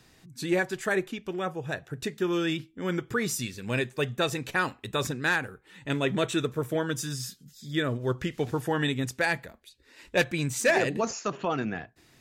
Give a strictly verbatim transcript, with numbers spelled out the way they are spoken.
So you have to try to keep a level head, particularly in the preseason when it like doesn't count. It doesn't matter. And like much of the performances, you know, were people performing against backups. That being said, yeah, what's the fun in that?